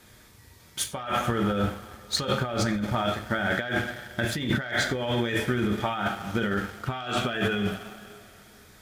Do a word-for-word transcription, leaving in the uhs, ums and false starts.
spot for the slip causing the pot to crack. I've, I've seen cracks go all the way through the pot that are caused by the